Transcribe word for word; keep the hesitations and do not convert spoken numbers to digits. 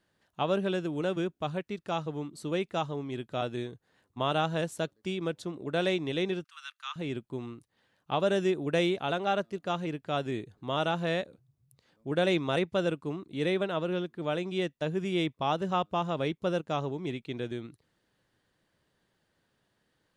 அவர்களது உணவு பகட்டிற்காகவும் சுவைக்காகவும் இருக்காது, மாறாக சக்தி மற்றும் உடலை நிலைநிறுத்துவதற்காக இருக்கும். அவரது உடை அலங்காரத்திற்காக இருக்காது, மாறாக உடலை மறைப்பதற்கும் இறைவன் அவர்களுக்கு வழங்கிய தகுதியை பாதுகாப்பாக வைப்பதற்காகவும் இருக்கின்றது.